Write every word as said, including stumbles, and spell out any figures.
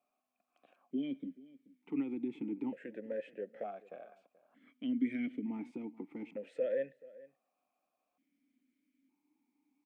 Welcome to another edition of Don't Shoot the Messenger podcast. On behalf of myself, Professional Sutton,